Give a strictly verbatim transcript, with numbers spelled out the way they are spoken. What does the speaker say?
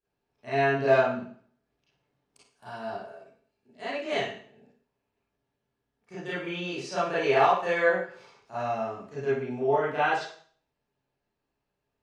And, um, uh, and again, could there be somebody out there? Um, could there be more in God's